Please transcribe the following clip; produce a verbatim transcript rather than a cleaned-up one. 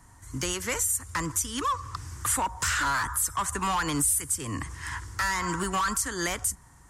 Davis and team for part of the morning sitting, and we want to let